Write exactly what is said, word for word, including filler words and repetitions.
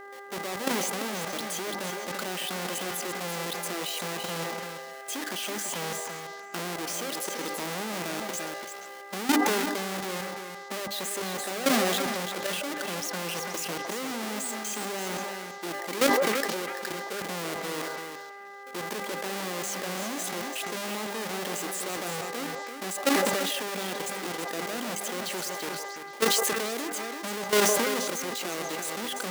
Лобовой лесной скартирный, украшенный разноцветными мерцающими огнями, тихо шел снег, а в его сердце переполняла радость. Но не только его. Младший сын Николай неожиданно подошел к ним с мужем после кровного сияния и крепко-крепко обнял обоих. И вдруг я поймала себя на мысли, что не могу выразить словами то, насколько большую радость и благодарность я чувствую. Хочется говорить, но любое слово прозвучало бы слишком